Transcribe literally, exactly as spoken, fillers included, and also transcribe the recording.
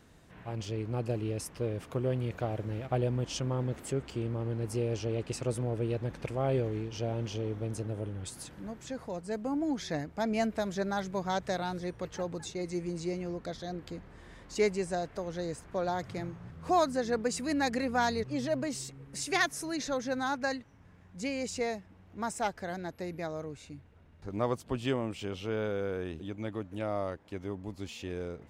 Andrzej nadal jest w kolonii karnej, ale my trzymamy kciuki i mamy nadzieję, że jakieś rozmowy jednak trwają i że Andrzej będzie na wolności. No przychodzę, bo muszę. Pamiętam, że nasz bohater Andrzej Poczobut siedzi w więzieniu Łukaszenki. Siedzi za to, że jest Polakiem. Chodzę, żebyś wy nagrywali i żebyś świat słyszał, że nadal dzieje się masakra na tej Białorusi. Nawet spodziewam się, że jednego dnia, kiedy obudzę się